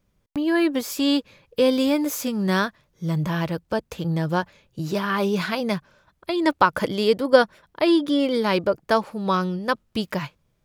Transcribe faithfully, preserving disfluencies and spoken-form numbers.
ꯃꯤꯑꯣꯏꯕꯁꯤ ꯑꯦꯂꯤꯌꯟꯁꯤꯡꯅ ꯂꯥꯟꯗꯥꯔꯛꯄ ꯊꯦꯡꯅꯕ ꯌꯥꯏ ꯍꯥꯏꯅ ꯑꯩꯅ ꯄꯥꯈꯠꯂꯤ ꯑꯗꯨꯒ ꯑꯩꯒꯤ ꯂꯥꯏꯕꯛꯇ ꯍꯨꯃꯥꯡ ꯅꯞꯄꯤ ꯀꯥꯏ꯫